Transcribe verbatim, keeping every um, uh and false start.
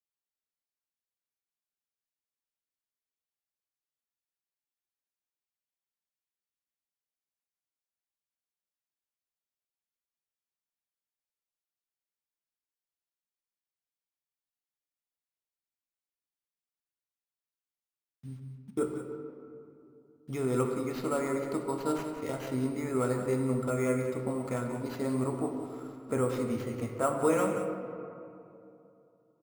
Yo, yo de lo que yo solo había visto cosas así individuales de él, nunca había visto como que algo que hiciera en grupo, pero si dices que está bueno,